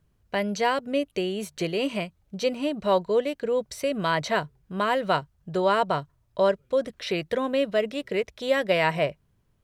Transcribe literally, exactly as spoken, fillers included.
पंजाब में तेईस जिले हैं जिन्हें भौगोलिक रूप से माझा, मालवा, दोआबा और पुध क्षेत्रों में वर्गीकृत किया गया है।